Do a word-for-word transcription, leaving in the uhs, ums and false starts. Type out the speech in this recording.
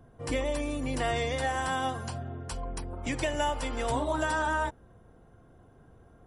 You can love him your whole life.